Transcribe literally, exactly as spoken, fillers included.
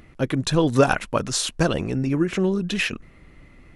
I can tell that by the spelling in the original edition.